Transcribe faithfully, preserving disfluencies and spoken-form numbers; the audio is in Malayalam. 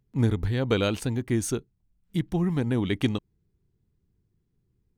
നിർഭയ ബലാത്സംഗ കേസ് ഇപ്പോഴും എന്നെ ഉലയ്ക്കുന്നു.